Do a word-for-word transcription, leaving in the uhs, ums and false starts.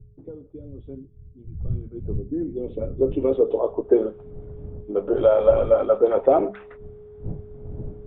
הוציאנו השם ממצרים מבית עבדים, זו התשובה שהתורה כותבת לבן אדם.